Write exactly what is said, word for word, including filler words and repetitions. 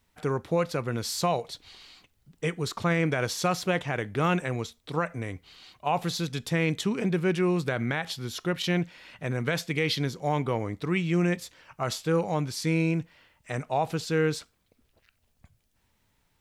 The reports of an assault. It was claimed that a suspect had a gun and was threatening. Officers detained two individuals that matched the description, and an investigation is ongoing. Three units are still on the scene, and officers